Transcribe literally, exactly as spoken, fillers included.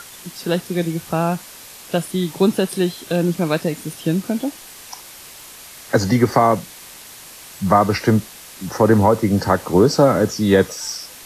gibt es vielleicht sogar die Gefahr, dass die grundsätzlich äh, nicht mehr weiter existieren könnte? Also die Gefahr war bestimmt vor dem heutigen Tag größer, als sie jetzt